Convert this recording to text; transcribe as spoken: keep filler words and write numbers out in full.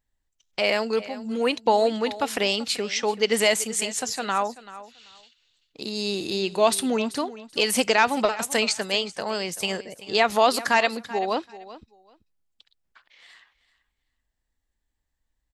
É um grupo muito bom, muito pra frente. O show deles é assim sensacional e, e gosto muito. Eles regravam bastante também, então eles têm e a voz do cara é muito boa.